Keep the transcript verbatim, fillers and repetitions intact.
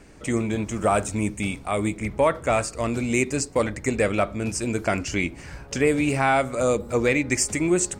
Tuned into Rajneeti, our weekly podcast on the latest political developments in the country. Today we have a, a very distinguished